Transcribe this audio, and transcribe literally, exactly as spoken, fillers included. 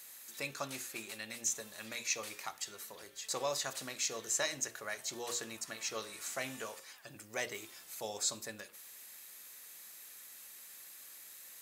Think on your feet in an instant and make sure you capture the footage. So whilst you have to make sure the settings are correct, you also need to make sure that you're framed up and ready for something that